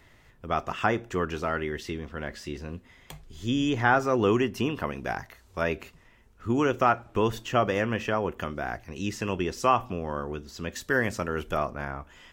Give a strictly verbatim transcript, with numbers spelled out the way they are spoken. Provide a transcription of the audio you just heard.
about the hype George is already receiving for next season. He has a loaded team coming back. Like, who would have thought both Chubb and Michel would come back? And Eason will be a sophomore with some experience under his belt now.